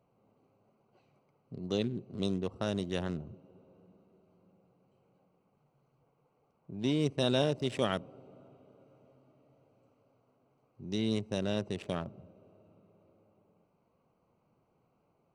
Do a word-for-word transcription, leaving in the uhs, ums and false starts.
ظل من دخان جهنم ذي ثلاث شعب ذي ثلاث شعب